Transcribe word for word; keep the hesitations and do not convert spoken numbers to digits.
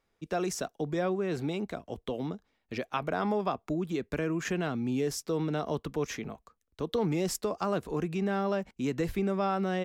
V Itálii sa objavuje zmienka o tom, že Abrámova púť je prerušená miestom na odpočinok. Toto miesto ale v originále je definované